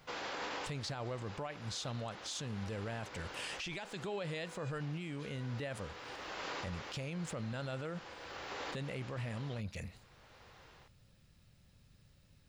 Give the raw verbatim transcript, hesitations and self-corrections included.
Things, however, brightened somewhat soon thereafter. She got the go-ahead for her new endeavor, and it came from none other than Abraham Lincoln.